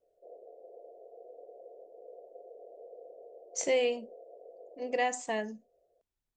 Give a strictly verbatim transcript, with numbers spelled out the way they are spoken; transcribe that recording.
Sei, engraçado.